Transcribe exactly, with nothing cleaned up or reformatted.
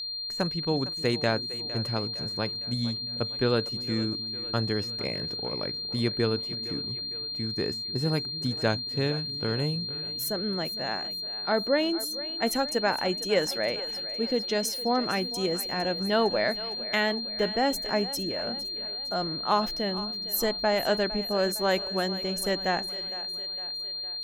some people would say that's intelligence, like the ability to understand or like the ability to do this. Is it like deductive learning? Something like that. Our brains, I talked about ideas, right? We could just form ideas out of nowhere, and the best idea um, often said by other people is like when they said that